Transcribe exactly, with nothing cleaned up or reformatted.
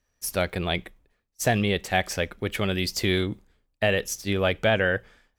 stuck and like send me a text like, which one of these two edits do you like better?